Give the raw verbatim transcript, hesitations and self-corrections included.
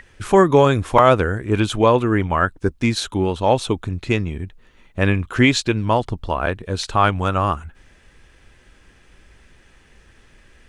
Before going farther, it is well to remark that these schools also continued and increased and multiplied as time went on.